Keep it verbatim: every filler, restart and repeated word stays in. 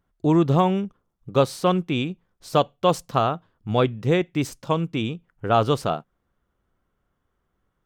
ঊৰ্ধ্বং গচ্ছন্তি সত্ত্বস্থা মধ্যে তিষ্ঠন্তি ৰাজসা।